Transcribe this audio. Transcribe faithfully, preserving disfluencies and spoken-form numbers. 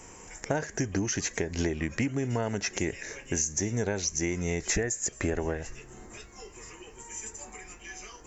Ах ты, душечка, для любимой мамочки, с день рождения, часть первая.